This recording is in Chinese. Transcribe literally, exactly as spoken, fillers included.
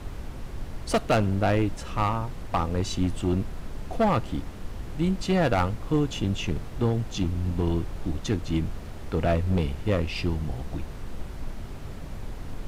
撒旦来查房的时阵，看去恁这人好亲像拢真无负责任，就来骂遐小魔鬼。